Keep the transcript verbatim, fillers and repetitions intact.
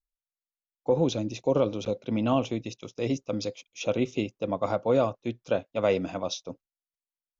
Kohus andis korralduse kriminaalsüüdistuste esitamiseks Sharifi, tema kahe poja, tütre ja väimehe vastu.